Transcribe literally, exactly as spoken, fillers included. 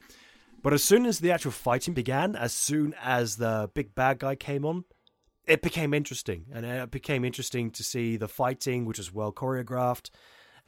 But as soon as the actual fighting began, as soon as the big bad guy came on, it became interesting. And it became interesting to see the fighting, which was well choreographed.